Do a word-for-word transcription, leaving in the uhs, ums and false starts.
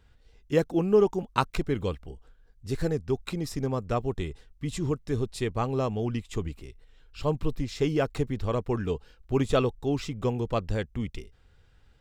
এ এক অন্যরকম আক্ষেপের গল্প, যেখানে দক্ষিণী সিনেমার দাপটে পিছু হটতে হচ্ছে বাংলা মৌলিক ছবিকে। সম্প্রতি সেই আক্ষেপই ধরা পড়ল পরিচালক কৌশিক গঙ্গোপাধ্যায়ের টুইটে